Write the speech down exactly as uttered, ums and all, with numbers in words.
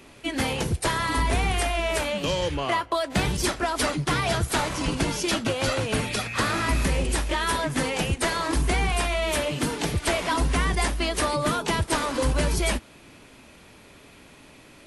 Toma. Pra poder te provocar, eu só te instiguei. Arrasei, causei, dancei. Recalcada ficou louca quando eu cheguei.